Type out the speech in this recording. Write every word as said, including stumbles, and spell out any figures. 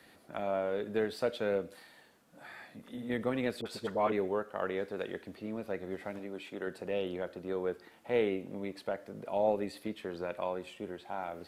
Uh, there's such a, you're going against such a body of work already out there that you're competing with. Like if you're trying to do a shooter today, you have to deal with, hey, we expect all these features that all these shooters have.